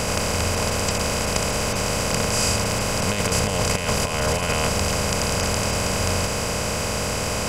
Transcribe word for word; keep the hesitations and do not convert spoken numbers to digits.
Let's make a small campfire, why not?